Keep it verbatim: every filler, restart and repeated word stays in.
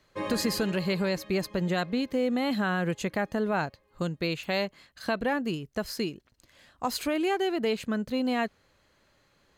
ਤੁਸੀਂ ਸੁਣ ਰਹੇ ਹੋ ਐਸ ਬੀ ਐਸ ਪੰਜਾਬੀ ਤੇ ਮੈਂ ਹਾਂ ਰੁਚਿਕਾ ਤਲਵਾਰ। ਹੁਣ ਪੇਸ਼ ਹੈ ਖਬਰਾਂ ਦੀ ਤਫਸੀਲ। ਆਸਟ੍ਰੇਲੀਆ ਦੇ ਵਿਦੇਸ਼ ਮੰਤਰੀ ਨੇ ਅੱਜ